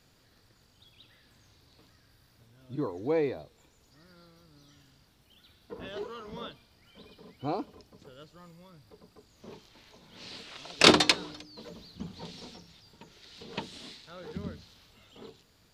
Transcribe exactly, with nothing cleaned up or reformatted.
You are way up. Hey, that's run one. Huh? So that's run one. How was yours?